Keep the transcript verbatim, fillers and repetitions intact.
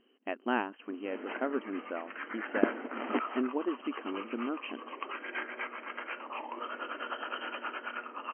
At last, when he had recovered himself, he said, "And what has become of the merchant?"